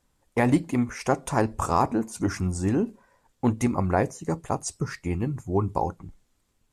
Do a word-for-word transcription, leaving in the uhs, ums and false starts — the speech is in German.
Er liegt im Stadtteil Pradl zwischen Sill und den am Leipziger Platz bestehenden Wohnbauten.